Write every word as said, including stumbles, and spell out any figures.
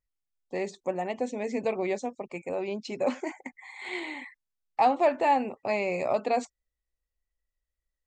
Entonces, pues la neta sí me siento orgullosa porque quedó bien chido. Aún faltan, eh, otras